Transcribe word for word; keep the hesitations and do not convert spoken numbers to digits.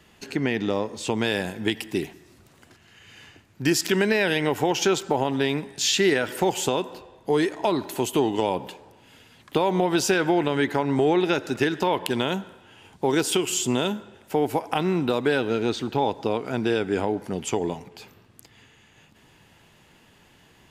virkemidler som er viktig. Diskriminering og forskjellsbehandling skjer fortsatt og i altfor stor grad. Da må vi se hvordan vi kan målrette tiltakene og ressursene for å få enda bedre resultater enn det vi har oppnådd så langt.